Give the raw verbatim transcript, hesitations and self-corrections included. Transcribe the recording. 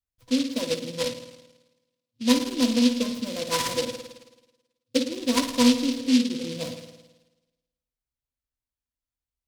ठीक कर रही हो। मन ही मन में सोचने लगा करे, इतनी रात कौन सी स्कूल की है।